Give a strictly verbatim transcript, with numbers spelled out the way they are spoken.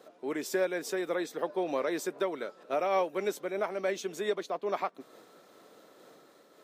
ورسالة للسيد رئيس الحكومة رئيس الدولة، راهو بالنسبة لنا احنا ماهيش مزية باش تعطونا حقنا.